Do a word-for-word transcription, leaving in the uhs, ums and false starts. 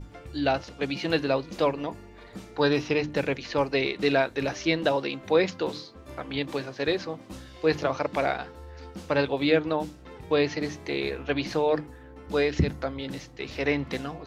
las revisiones del auditor, ¿no? Puede ser este revisor de, de, la, de la hacienda o de impuestos, también puedes hacer eso. Puedes trabajar para, para el gobierno, puedes ser este revisor, puedes ser también este gerente, ¿no?